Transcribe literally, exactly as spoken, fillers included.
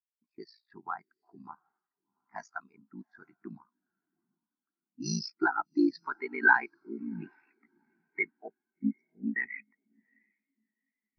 Kiss zu weit kummer, hast am Ende du zu die Dummer. Ich glaub dies von den Leid um nicht, denn ob dies underst,